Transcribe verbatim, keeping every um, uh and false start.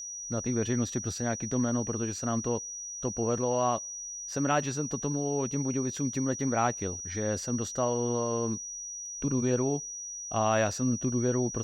na té veřejnosti prostě nějaký to jméno, protože se nám to, to povedlo a jsem rád, že jsem to tomu těm Budějovicům tímhletím vrátil, že jsem dostal tu důvěru a já jsem tu důvěru